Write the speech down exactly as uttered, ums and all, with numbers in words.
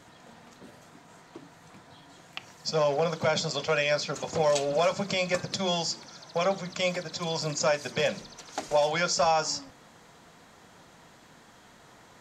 So one of the questions I'll try to answer before, well, what if we can't get the tools, what if we can't get the tools inside the bin? Well, we have saws